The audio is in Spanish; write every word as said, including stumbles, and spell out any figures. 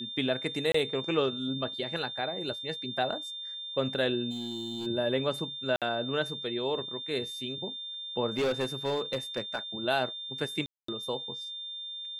el Pilar que tiene, creo que lo, el maquillaje en la cara y las uñas pintadas, contra el, la lengua, la luna superior, creo que cinco. Por Dios, eso fue espectacular. Un festín para los ojos.